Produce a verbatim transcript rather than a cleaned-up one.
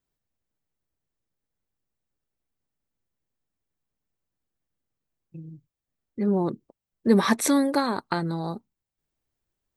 うん。でも、でも発音が、あの、